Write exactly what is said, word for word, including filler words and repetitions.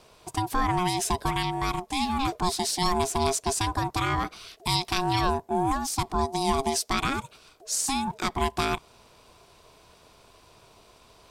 Este informe dice con el martillo en las posiciones en las que se encontraba, el cañón no se podía disparar sin apretar